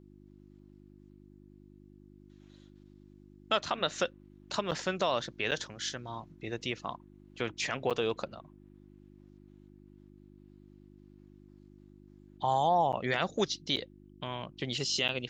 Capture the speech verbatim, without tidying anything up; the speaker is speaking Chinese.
那他们分他们分到的是别的城市吗？别的地方，就全国都有可能。哦，原户籍地，嗯，就你是西安，给你